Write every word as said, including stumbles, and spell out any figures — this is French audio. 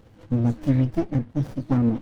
les activités implicitement.